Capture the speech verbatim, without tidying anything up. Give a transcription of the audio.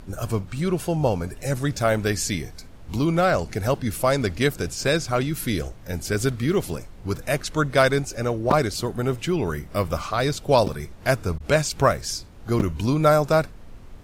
of a beautiful moment every time they see it. Blue Nile can help you find the gift that says how you feel and says it beautifully, with expert guidance and a wide assortment of jewelry of the highest quality at the best price. Go to Blue Nile dot com.